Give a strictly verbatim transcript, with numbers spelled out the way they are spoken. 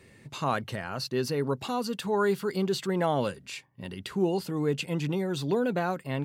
Podcast is a repository for industry knowledge and a tool through which engineers learn about and